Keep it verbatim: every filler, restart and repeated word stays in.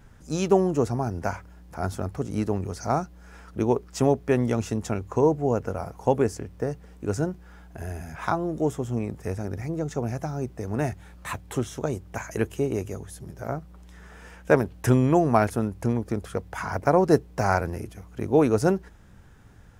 이동조사만 한다. 단순한 토지 이동조사. 그리고 지목 변경 신청을 거부하더라. 거부했을 때 이것은 항고소송이 대상이 되는 행정처분에 해당하기 때문에 다툴 수가 있다. 이렇게 얘기하고 있습니다. 그 다음에 등록 말소는 등록된 토지가 바다로 됐다는 얘기죠. 그리고 이것은